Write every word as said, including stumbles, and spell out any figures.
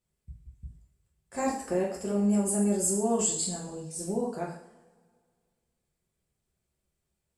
Kartkę, którą miał zamiar złożyć na moich zwłokach,